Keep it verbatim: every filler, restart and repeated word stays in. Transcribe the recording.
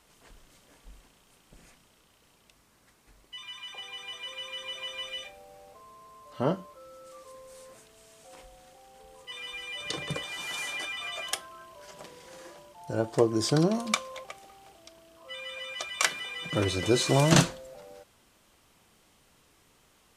Huh? Did I plug this in wrong? Or is it this line?